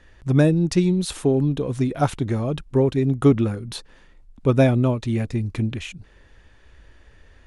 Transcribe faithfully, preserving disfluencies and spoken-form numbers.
The men teams formed of the afterguard brought in good loads, but they are not yet in condition.